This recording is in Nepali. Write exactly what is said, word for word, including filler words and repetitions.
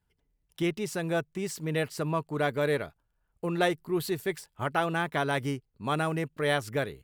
केटीसँग तिस मिनेटसम्म कुरा गरेर उनलाई क्रुसिफिक्स हटाउनाका लागि मनाउने प्रयास गरे।